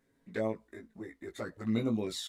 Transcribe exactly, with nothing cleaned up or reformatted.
don't, it, it's like the minimalist